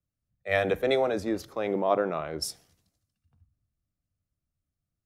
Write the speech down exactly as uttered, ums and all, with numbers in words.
And if anyone has used Cling Modernize,